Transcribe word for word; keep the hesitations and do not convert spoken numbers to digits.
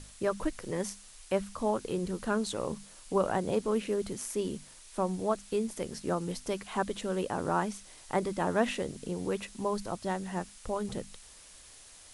Your quickness, if called into counsel, will enable you to see from what instincts your mistakes habitually arise and the direction in which most of them have pointed.